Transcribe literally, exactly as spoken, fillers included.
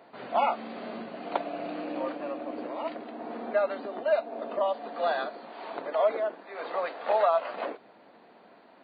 Ah. Door panel comes off. Now there's a lip across the glass, and all you have to do is really pull out